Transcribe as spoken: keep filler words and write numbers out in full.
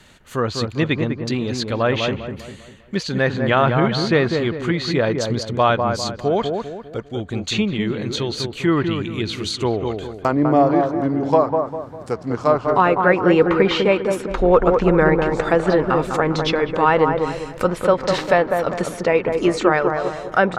for a significant de-escalation. Mister Netanyahu says he appreciates Mister Biden's support, but will continue until security is restored. I greatly appreciate the support of the American President, our friend Joe Biden, for the self-defense of the State of Israel. I'm